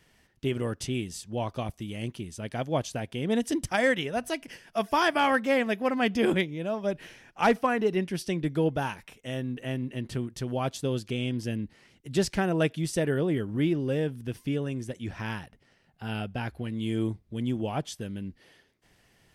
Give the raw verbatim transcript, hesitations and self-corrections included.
David Ortiz walk off the Yankees. Like, I've watched that game in its entirety. That's like a five hour game. Like, what am I doing? You know, but I find it interesting to go back and, and, and to, to watch those games and just kind of, like you said earlier, relive the feelings that you had uh, back when you, when you watched them. And